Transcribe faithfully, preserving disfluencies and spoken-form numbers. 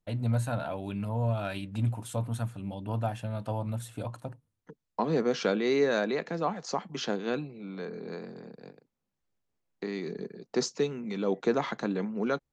يساعدني مثلا، او ان هو يديني كورسات مثلا في الموضوع ده عشان اطور نفسي فيه اكتر؟ اه يا باشا، ليا ليا كذا واحد صاحبي شغال تيستنج، لو كده هكلمه لك.